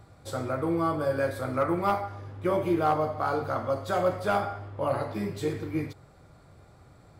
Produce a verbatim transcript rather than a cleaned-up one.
election लड़ूंगा, मैं election लड़ूंगा क्योंकि रावत पाल का बच्चा बच्चा और हतीम क्षेत्र की